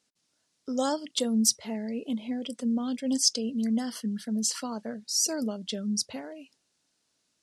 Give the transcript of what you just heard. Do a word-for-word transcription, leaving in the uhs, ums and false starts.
Love Jones-Parry inherited the Modron estate near Neffen from his father, Sir Love Jones-Parry.